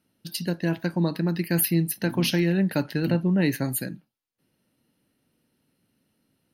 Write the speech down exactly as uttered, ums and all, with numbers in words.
Unibertsitate hartako matematika zientzietako sailaren katedraduna izan zen.